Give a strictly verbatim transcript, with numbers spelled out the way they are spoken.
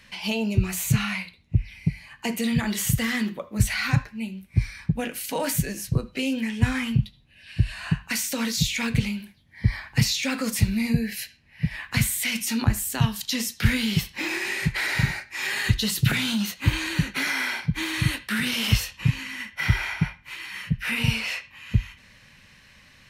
pain in my side. I didn't understand what was happening, what forces were being aligned. I started struggling. I struggled to move. I said to myself, just breathe. Just breathe. Breathe. Breathe.